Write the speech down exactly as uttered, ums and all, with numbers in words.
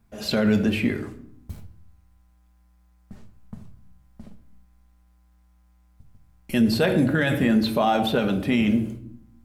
started this year. In Second Corinthians five seventeen,